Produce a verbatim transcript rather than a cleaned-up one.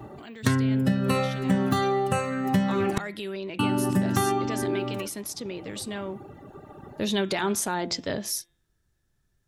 understand the rationale on arguing against this. It doesn't make any sense to me. There's no, there's no downside to this.